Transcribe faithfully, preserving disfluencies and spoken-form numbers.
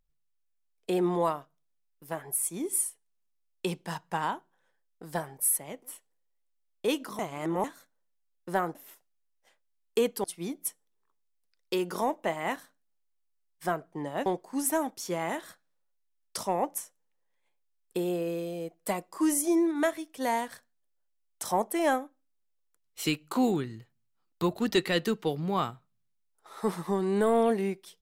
Et moi, vingt-six. Et papa, vingt-sept. Et grand-mère, vingt-neuf. Et trente-huit. Et grand-père, vingt-neuf. Mon cousin Pierre, trente. Et ta cousine Marie-Claire, trente et un. C'est cool. Beaucoup de cadeaux pour moi. Oh non, Luc.